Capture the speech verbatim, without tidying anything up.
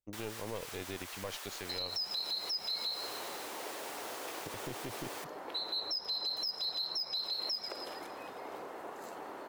Biliyorum ama R D R iki başka seviye abi.